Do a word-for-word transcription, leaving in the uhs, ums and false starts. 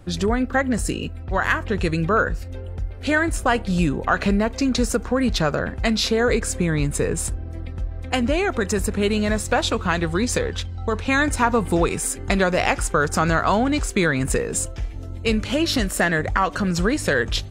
during pregnancy or after giving birth. Parents like you are connecting to support each other and share experiences. And they are participating in a special kind of research where parents have a voice and are the experts on their own experiences. In patient-centered outcomes research,